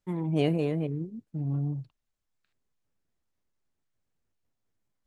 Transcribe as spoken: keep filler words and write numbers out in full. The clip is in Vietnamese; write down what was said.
À, hiểu hiểu hiểu. Ừ.